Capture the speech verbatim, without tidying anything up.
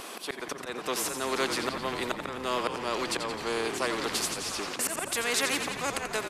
Przyjdę tutaj na tą scenę urodzinową i na pewno wezmę udział w całej uroczystości. Zobaczymy, jeżeli pogoda